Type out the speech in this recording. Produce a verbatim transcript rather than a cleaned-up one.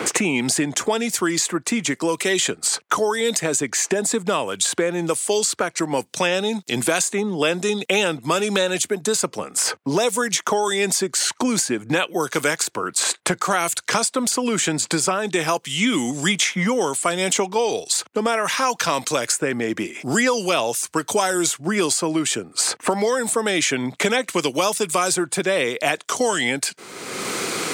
teams in twenty-three strategic locations. Corient has extensive knowledge spanning the full spectrum of planning, investing, lending, and money management disciplines. Leverage Corient's exclusive network of experts to craft custom solutions designed to help you reach your financial goals, no matter how complex they may be. Real wealth requires real solutions. For more information, connect with a wealth advisor today at Corient.